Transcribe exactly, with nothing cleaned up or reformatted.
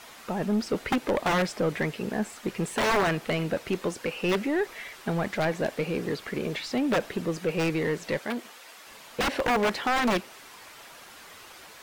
buy them. So people are still drinking this. We can say one thing, but people's behavior and what drives that behavior is pretty interesting, but people's behavior is different. If over time we